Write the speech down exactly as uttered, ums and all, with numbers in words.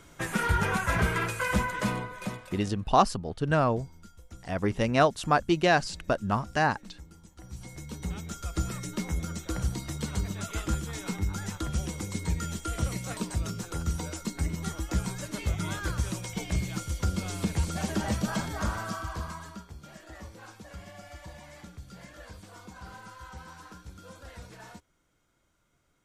It is impossible to know. Everything else might be guessed, but not that.